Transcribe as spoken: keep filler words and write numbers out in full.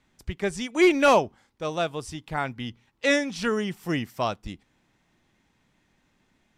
It's because he, we know the levels he can be injury-free, Fatih.